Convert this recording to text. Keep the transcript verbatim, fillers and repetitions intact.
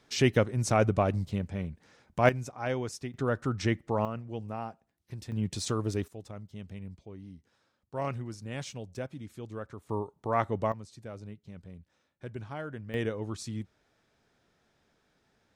shakeup inside the Biden campaign. Biden's Iowa State Director, Jake Braun, will not continue to serve as a full-time campaign employee. Braun, who was National Deputy Field Director for Barack Obama's two thousand eight campaign, had been hired in May to oversee